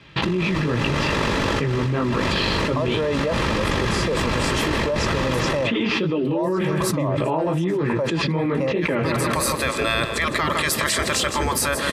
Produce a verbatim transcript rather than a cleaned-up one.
As you drink it, in remembrance of me. Andre Yevgenyov would sit with his cheek resting in his hand. Peace of the Lord be with all of you, and at this moment take a... Bardzo pozytywne. Wielka Orkiestra Świątecznej Pomocy